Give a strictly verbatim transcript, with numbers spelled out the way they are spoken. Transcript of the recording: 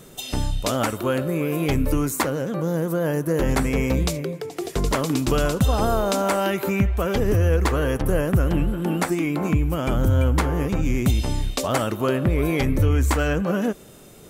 पार्वणेन्दु समवदने अम्ब पाहि पर्वतनन्दिनि मामये पार्वणेन्दु सम